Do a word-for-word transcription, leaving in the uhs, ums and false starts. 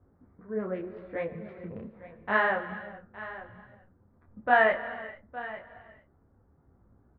really strange to me. Um, but, but